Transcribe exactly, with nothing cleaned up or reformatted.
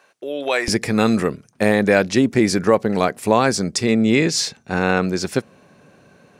always a conundrum, and our G Ps are dropping like flies in ten years. Um, there's a fifty